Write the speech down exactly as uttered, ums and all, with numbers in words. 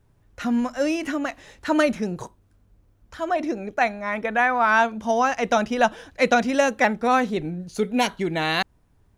ทำเอ้ยทำไมทำไมถึงทำไมถึงแต่งงานกันได้วะเพราะว่าไอตอนที่เราไอตอนที่เลิกกันก็เห็นสุดหนักอยู่นะ